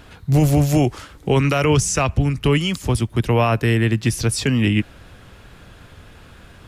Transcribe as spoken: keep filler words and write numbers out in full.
w w w punto ondarossa punto info, su cui trovate le registrazioni dei